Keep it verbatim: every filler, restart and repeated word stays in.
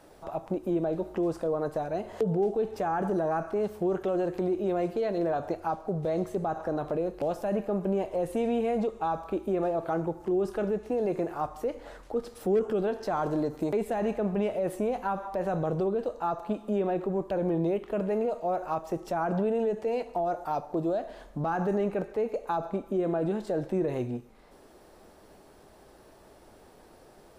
अपनी E M आई को close करवाना चाह रहे हैं तो वो कोई चार्ज लगाते हैं फोर क्लोजर के लिए ई एम आई के या नहीं लगाते हैं, आपको बैंक से बात करना पड़ेगा। बहुत सारी कंपनियां ऐसी भी हैं जो आपके ई एम आई अकाउंट को क्लोज कर देती हैं लेकिन आपसे कुछ फोर क्लोजर चार्ज लेती हैं। कई सारी कंपनियां ऐसी हैं आप पैसा भर दोगे तो आपकी ई एम आई को वो टर्मिनेट कर देंगे और आपसे चार्ज भी नहीं लेते हैं और आपको जो है बाध्य नहीं करते कि आपकी ई एम आई जो है चलती रहेगी।